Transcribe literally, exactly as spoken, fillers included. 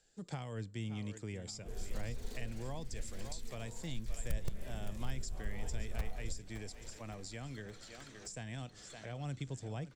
Our power is being uniquely ourselves, right? And we're all different, but I think that uh, my experience, I, I, I used to do this when I was younger, standing out, I wanted people to like